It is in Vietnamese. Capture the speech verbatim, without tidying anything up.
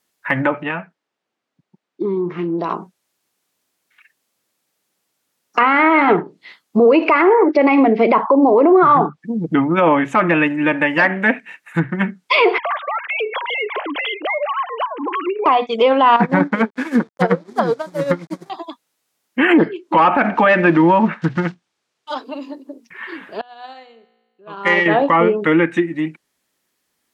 Hành động nhá. Ừm, hành động. À, muỗi cắn cho nên mình phải đập con muỗi, đúng hông? Đúng rồi, sao nhận lần lần này nhanh thế? Này chị đều làm luôn. Tưởng tượng ra được. Quá thân quen rồi, đúng không? Ơi, Ô rồi kê, tới qua phiên tới lượt chị đi.